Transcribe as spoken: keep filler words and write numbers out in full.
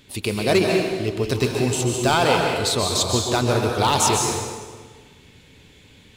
Finché magari le potrete consultare, che so, ascoltando Radio Classic.